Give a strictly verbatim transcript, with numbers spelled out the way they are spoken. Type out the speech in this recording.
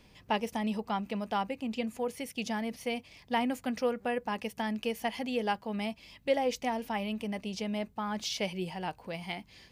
पाकिस्तानी हुकाम के मुताबिक इंडियन फोर्सेस की जानिब से लाइन ऑफ कंट्रोल पर पाकिस्तान के सरहदी इलाकों में बिला इश्तियाल फायरिंग के नतीजे में पाँच शहरी हलाक हुए हैं।